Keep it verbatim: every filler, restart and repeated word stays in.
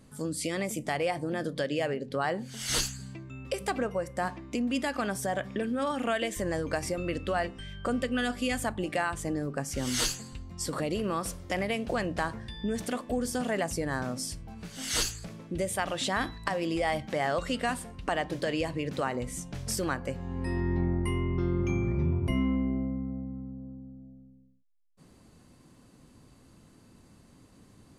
funciones y tareas de una tutoría virtual? Esta propuesta te invita a conocer los nuevos roles en la educación virtual con tecnologías aplicadas en educación. Sugerimos tener en cuenta nuestros cursos relacionados. Desarrolla habilidades pedagógicas para tutorías virtuales. Súmate.